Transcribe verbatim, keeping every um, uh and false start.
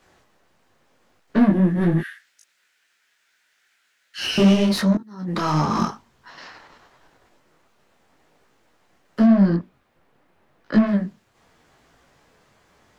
うんうんうん。へえ、そうなんだ。うん、うん、